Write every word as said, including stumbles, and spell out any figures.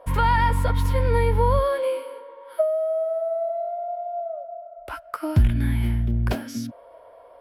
по собственной воле, покорная Господь.